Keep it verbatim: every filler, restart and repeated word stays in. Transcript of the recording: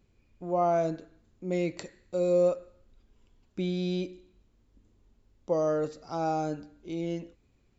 would make a big burst and in